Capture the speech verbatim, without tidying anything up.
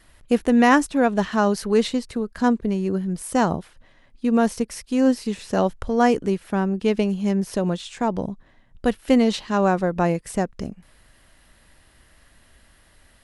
If the master of the house wishes to accompany you himself, you must excuse yourself politely from giving him so much trouble, but finish, however, by accepting.